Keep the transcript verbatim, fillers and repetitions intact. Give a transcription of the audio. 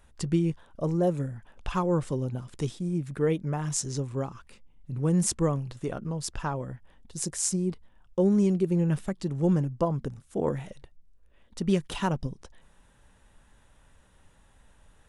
to be a lever powerful enough to heave great masses of rock, and when sprung to the utmost power, to succeed only in giving an affected woman a bump in the forehead, to be a catapult